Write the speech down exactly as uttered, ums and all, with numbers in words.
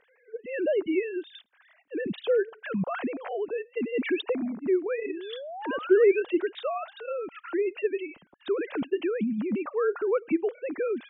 and ideas, and then start combining all of it in interesting new ways. And that's really the secret sauce of creativity. So when it comes to doing unique work or what people think of